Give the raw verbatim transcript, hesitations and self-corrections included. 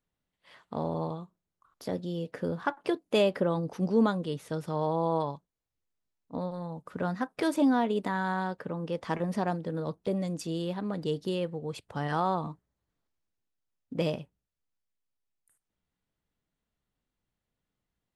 어, 갑자기 그 학교 때 그런 궁금한 게 있어서, 어, 그런 학교 생활이나 그런 게 다른 사람들은 어땠는지 한번 얘기해 보고 싶어요. 네.